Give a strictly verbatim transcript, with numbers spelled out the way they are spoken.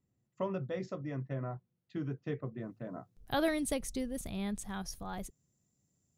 from the base of the antenna to the tip of the antenna. Other insects do this, ants, houseflies.